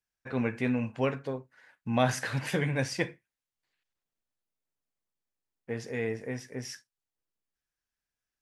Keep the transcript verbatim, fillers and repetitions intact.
Convertir en un puerto, más contaminación. Es es es es